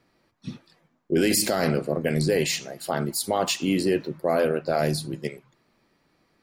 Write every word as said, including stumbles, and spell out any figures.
With this kind of organization, I find it's much easier to prioritize within